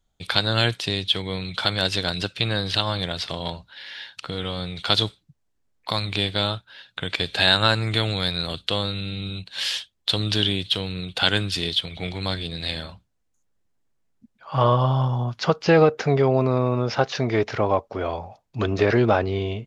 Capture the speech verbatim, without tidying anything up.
가능할지 조금 감이 아직 안 잡히는 상황이라서 그런 가족 관계가 그렇게 다양한 경우에는 어떤 점들이 좀 다른지 좀 궁금하기는 해요. 아, 첫째 같은 경우는 사춘기에 들어갔고요. 문제를 많이